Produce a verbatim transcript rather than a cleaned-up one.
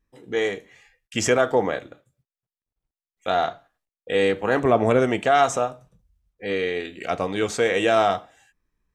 de quisiera comerla. O sea, eh, por ejemplo, las mujeres de mi casa, eh, hasta donde yo sé, ella